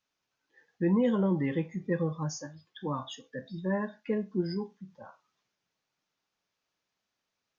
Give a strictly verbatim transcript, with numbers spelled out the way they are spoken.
Le Néerlandais récupérera sa victoire sur tapis vert quelques jours plus tard.